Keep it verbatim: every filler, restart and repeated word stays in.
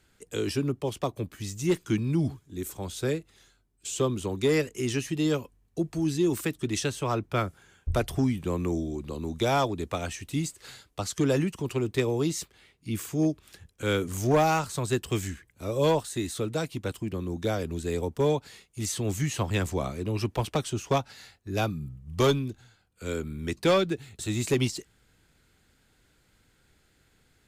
euh, je ne pense pas qu'on puisse dire que nous, les Français, sommes en guerre. Et je suis d'ailleurs opposé au fait que des chasseurs alpins patrouillent dans nos, dans nos gares ou des parachutistes, parce que la lutte contre le terrorisme, il faut euh, voir sans être vu. Or, ces soldats qui patrouillent dans nos gares et nos aéroports, ils sont vus sans rien voir. Et donc, je ne pense pas que ce soit la bonne euh, méthode. Ces islamistes